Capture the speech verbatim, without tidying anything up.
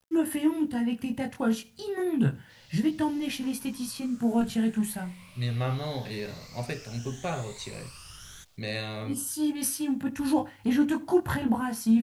Tu me fais honte avec tes tatouages immondes. Je vais t'emmener chez l'esthéticienne pour retirer tout ça. Mais maman, et, euh, en fait, on peut pas le retirer. Mais euh, Mais si, mais si, on peut toujours... Et je te couperai le bras si